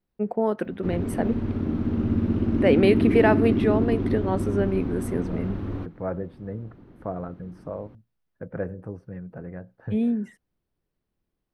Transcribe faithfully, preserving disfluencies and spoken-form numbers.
Um com o outro do meme, sabe? Daí meio que virava um idioma entre os nossos amigos, assim, os memes. Tipo, a gente nem fala, a gente só representa os memes, tá ligado? Isso.